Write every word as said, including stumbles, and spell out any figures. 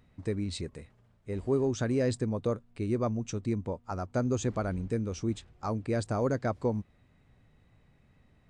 T V siete. El juego usaría este motor, que lleva mucho tiempo adaptándose para Nintendo Switch, aunque hasta ahora Capcom